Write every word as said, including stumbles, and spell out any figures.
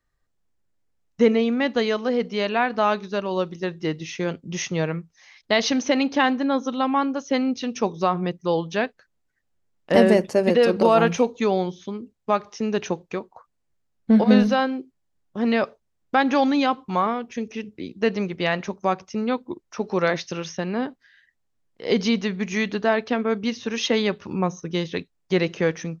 Deneyime dayalı hediyeler daha güzel olabilir diye düşüyor, düşünüyorum. Yani şimdi senin kendin hazırlaman da senin için çok zahmetli olacak. Ee, Evet, Bir evet, o de bu da ara var. çok yoğunsun. Vaktin de çok yok. Hı O hı. yüzden hani bence onu yapma. Çünkü dediğim gibi yani çok vaktin yok. Çok uğraştırır seni. Eciydi, bücüydü derken böyle bir sürü şey yapılması gere- gerekiyor çünkü.